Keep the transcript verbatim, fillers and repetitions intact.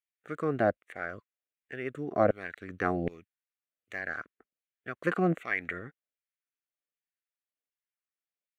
Click on that file and it will automatically download that app. Now click on Finder.